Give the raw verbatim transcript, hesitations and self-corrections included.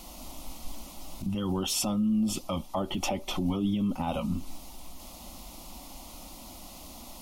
There were sons of architect William Adam.